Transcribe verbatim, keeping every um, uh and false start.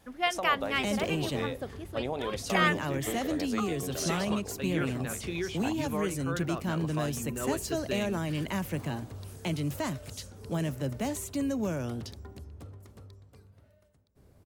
เพื่อนกันไงจะได้มีความสุขที่สุด During our seventy years of flying experience, we have risen to become the most successful airline in Africa, and in fact, one of the best in the world.